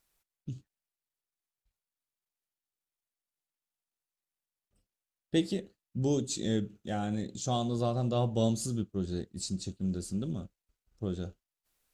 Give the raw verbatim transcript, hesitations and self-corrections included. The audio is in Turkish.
Peki bu ç- e, yani şu anda zaten daha bağımsız bir proje için çekimdesin değil mi? Proje.